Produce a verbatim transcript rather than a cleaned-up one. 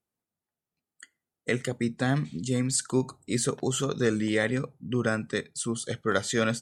El capitán James Cook hizo uso del diario durante sus exploraciones.